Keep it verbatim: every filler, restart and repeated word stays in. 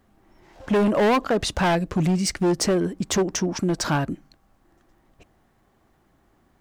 blev en overgrebspakke politisk vedtaget i to tusind og tretten.